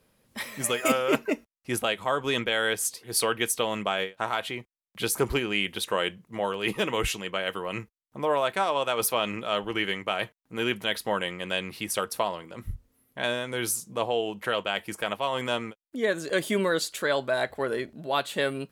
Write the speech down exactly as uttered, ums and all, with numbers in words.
He's like, uh. He's like horribly embarrassed. His sword gets stolen by Heihachi. Just completely destroyed morally and emotionally by everyone. And they're all like, oh, well, that was fun. Uh, we're leaving. Bye. And they leave the next morning, and then he starts following them. And then there's the whole trail back. He's kind of following them. Yeah, there's a humorous trail back where they watch him